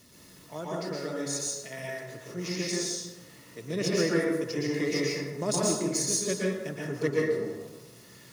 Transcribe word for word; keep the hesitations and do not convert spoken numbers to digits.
arbitrariness, and capricious administrative adjudication must be consistent and predictable.